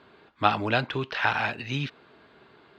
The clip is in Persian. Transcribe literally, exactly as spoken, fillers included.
معمولا تو تعریف